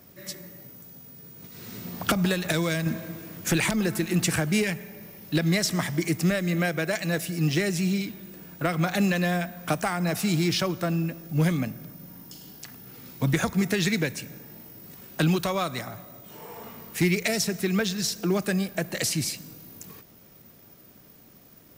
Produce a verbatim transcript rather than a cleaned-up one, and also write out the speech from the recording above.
قبل الأوان في الحملة الانتخابية لم يسمح بإتمام ما بدأنا في إنجازه رغم أننا قطعنا فيه شوطا مهما. وبحكم تجربتي المتواضعة في رئاسة المجلس الوطني التأسيسي